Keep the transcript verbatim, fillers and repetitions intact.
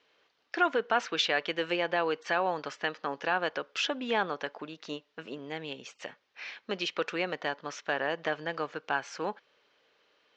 Krowy pasły się, a kiedy wyjadały całą dostępną trawę, to przebijano te kuliki w inne miejsce. My dziś poczujemy tę atmosferę dawnego wypasu